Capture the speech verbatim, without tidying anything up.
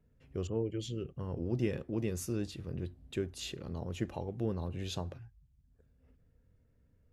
有时候就是呃五点五点四十几分就就起了，然后去跑个步，然后就去上班。